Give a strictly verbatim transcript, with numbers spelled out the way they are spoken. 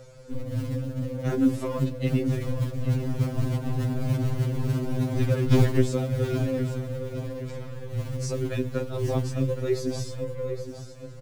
Haven't found anything. Did I trigger some, uh, some event that unlocks other places?